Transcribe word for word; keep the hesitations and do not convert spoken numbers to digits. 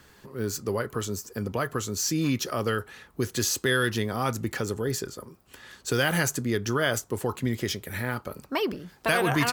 is the white person and the black person see each other with disparaging odds because of racism. So that has to be addressed before communication can happen. Maybe. But that would be